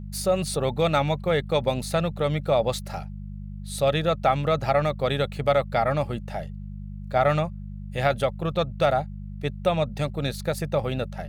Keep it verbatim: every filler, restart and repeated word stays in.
ପାର୍କିନ୍‌ସନ୍‌ସ୍ ରୋଗ ନାମକ ଏକ ବଂଶାନୁକ୍ରମିକ ଅବସ୍ଥା ଶରୀର ତାମ୍ର ଧାରଣ କରିରଖିବାର କାରଣ ହୋଇଥାଏ କାରଣ ଏହା ଯକୃତ ଦ୍ୱାରା ପିତ୍ତ ମଧ୍ୟକୁ ନିଷ୍କାସିତ ହୋଇନଥାଏ ।